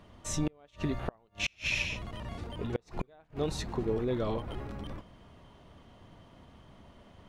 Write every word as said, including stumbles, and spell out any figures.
Sim, eu acho que ele crouch. Ele vai se curar? Não se curou, legal.